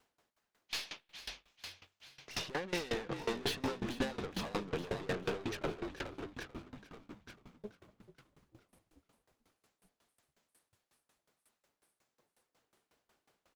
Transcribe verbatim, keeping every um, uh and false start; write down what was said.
Yani onun dışında giderdim falan böyle yerlere uçardım uçardım uçardım uçardım.